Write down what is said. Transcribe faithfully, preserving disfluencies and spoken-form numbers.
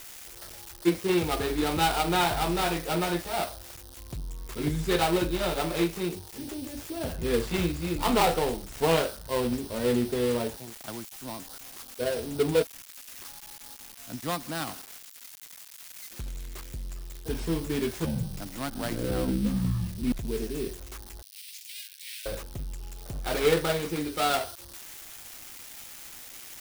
eighteen, my baby. I'm not. I'm not. I'm not. A, I'm not a child. When you said I look young, I'm eighteen. You think that's good? Yeah, she, she. I'm not gonna front on you or anything like that. I was drunk. That the. I'm drunk now. The truth be the truth. I'm drunk right now. Be what it is. Out of everybody in T five.